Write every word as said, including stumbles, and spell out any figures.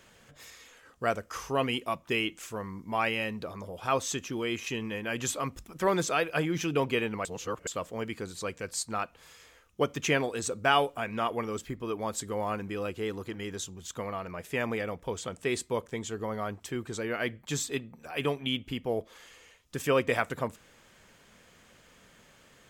Rather crummy update from my end on the whole house situation. And I just, I'm throwing this, I, I usually don't get into my social stuff only because it's like, that's not what the channel is about. I'm not one of those people that wants to go on and be like, hey, look at me, this is what's going on in my family. I don't post on Facebook. Things are going on too, because I, I just, it, I don't need people to feel like they have to come